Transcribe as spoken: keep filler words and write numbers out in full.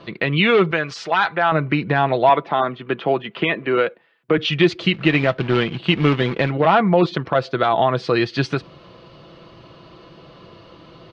And you have been slapped down and beat down a lot of times. You've been told you can't do it, but you just keep getting up and doing it. You keep moving. And what I'm most impressed about, honestly, is just this